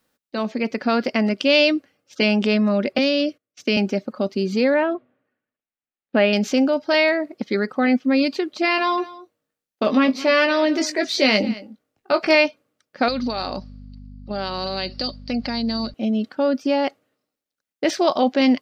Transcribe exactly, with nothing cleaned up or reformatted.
Don't forget the code to end the game. Stay in game mode A. Stay in difficulty zero. Play in single player. If you're recording from my YouTube channel, put my channel in description. Okay, code whoa. Well, I don't think I know any codes yet. This will open